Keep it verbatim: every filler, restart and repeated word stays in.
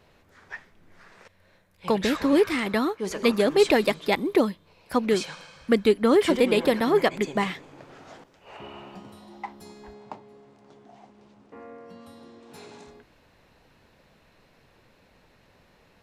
Con bé thối tha đó lại dở mấy trò vặt vãnh rồi. Không được, mình tuyệt đối không thể để cho nó gặp được bà.